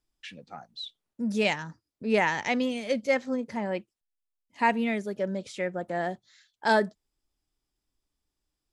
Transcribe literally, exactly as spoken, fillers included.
at times. Yeah. Yeah. I mean, it definitely kind of like having her as like a mixture of like a, a